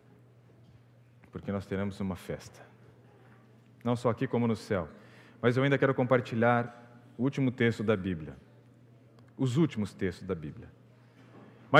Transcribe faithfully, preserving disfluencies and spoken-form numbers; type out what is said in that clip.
Porque nós teremos uma festa. Não só aqui como no céu. Mas eu ainda quero compartilhar o último texto da Bíblia. Os últimos textos da Bíblia.